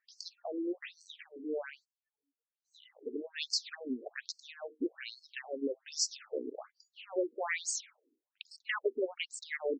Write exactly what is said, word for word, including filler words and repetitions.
Cowboys, cowboys, cowboys,